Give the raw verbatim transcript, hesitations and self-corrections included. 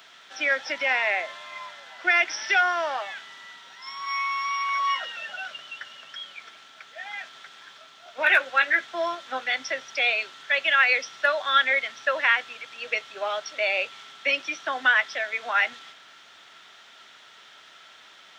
Here today, Craig Stoll. What a wonderful, momentous day. Craig and I are so honored and so happy to be with you all today. Thank you so much, everyone.